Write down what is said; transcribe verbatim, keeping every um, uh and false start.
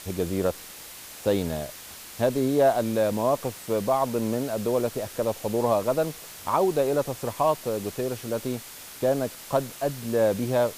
في جزيرة سيناء. هذه هي المواقف بعض من الدول التي أكدت حضورها غدا. عودة إلى تصريحات جوتيريش التي كان قد أدلى بها